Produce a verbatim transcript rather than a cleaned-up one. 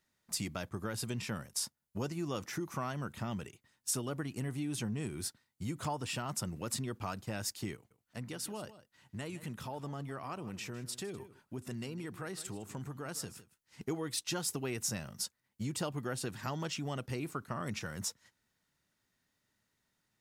To you by Progressive Insurance. Whether you love true crime or comedy, celebrity interviews or news, you call the shots on what's in your podcast queue. And guess, guess what? what? Now you can call them on your auto insurance too with the Name Your Price tool from Progressive. It works just the way it sounds. You tell Progressive how much you want to pay for car insurance,